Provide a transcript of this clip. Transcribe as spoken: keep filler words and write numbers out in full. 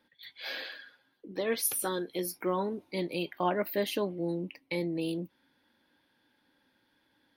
Their son is grown in an artificial womb and named